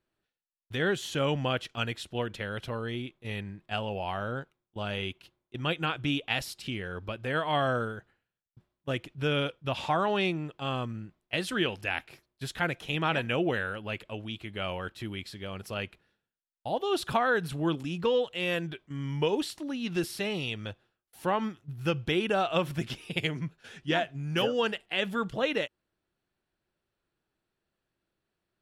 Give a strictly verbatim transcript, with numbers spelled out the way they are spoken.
there's so much unexplored territory in L O R. Like, it might not be S tier, but there are like the the harrowing um Ezreal deck just kind of came out yeah. of nowhere like a week ago or two weeks ago, and it's like all those cards were legal and mostly the same from the beta of the game, yet no yep. one ever played it.